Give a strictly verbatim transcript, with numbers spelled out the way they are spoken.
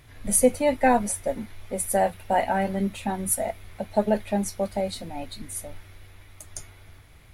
The City of Galveston is served by Island Transit, a public transportation agency.